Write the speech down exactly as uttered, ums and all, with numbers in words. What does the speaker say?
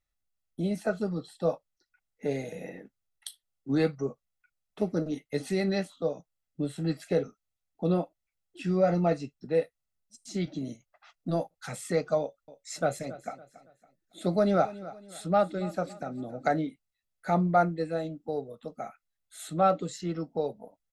印刷物と、えー、ウェブ、特に エスエヌエス と結びつける、この キューアール マジックで地域にの活性化をしませんか。そこにはスマート印刷館の他に看板デザイン工房とかスマートシール工房、